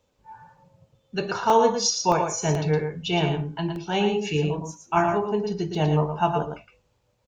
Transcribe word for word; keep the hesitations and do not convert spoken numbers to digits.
The college sports center, gym, and playing fields are open to the general public.